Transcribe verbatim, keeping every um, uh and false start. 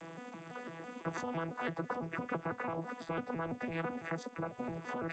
Bevor man alte Computer verkauft, sollte man deren Festplatten voll